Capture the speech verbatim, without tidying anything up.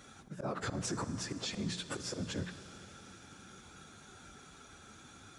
Without consequence, he changed the subject.